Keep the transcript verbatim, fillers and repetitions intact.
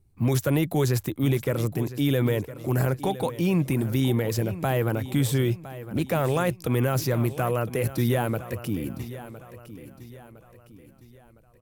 Muistan ikuisesti Ylikersotin ilmeen, kun hän koko intin viimeisenä päivänä kysyi, mikä on laittomin asia, mitä ollaan tehty jäämättä kiinni.